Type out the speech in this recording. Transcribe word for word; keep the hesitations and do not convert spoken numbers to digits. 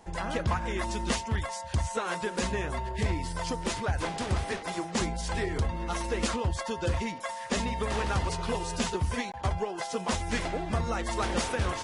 Kept my ear to the streets, signed Eminem. He's triple platinum, doing fifty a week. Still, I stay close to the heat. And even when I was close to defeat, I rose to my feet. My life's like a sound.